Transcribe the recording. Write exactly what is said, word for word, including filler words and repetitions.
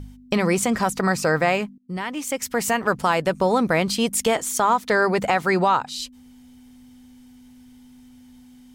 In a recent customer survey, ninety-six percent replied that Boll and Branch sheets get softer with every wash.